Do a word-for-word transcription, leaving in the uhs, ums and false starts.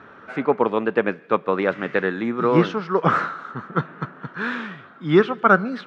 ¿Por dónde te, me te podías meter el libro? Y eso es lo... y eso para mí es